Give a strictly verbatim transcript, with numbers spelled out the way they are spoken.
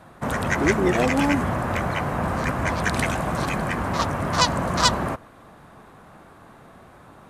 Leave me alone.